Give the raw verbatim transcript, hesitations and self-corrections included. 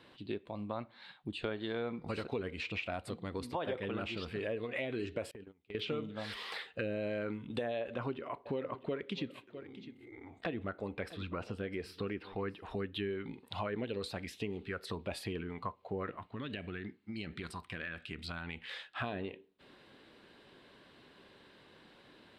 időpontban. Úgyhogy, vagy a kollégista srácok megosztották egymással, erről is beszélünk később. De, de hogy akkor, akkor kicsit, kicsit tegyük meg kontextusba ezt az egész sztorit, hogy, hogy ha egy magyarországi streaming piacról beszélünk, akkor, akkor nagyjából egy milyen piacot kell elképzelni. Hány